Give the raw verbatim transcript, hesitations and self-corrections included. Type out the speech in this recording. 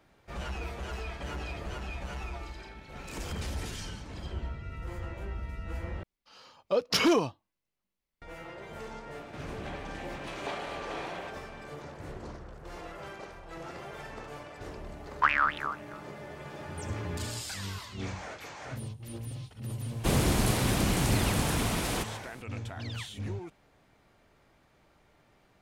呃，特。Standard attacks. Use